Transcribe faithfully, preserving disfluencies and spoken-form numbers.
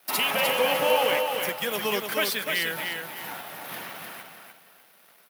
Teammate Bo Bowie to get a little cushion here.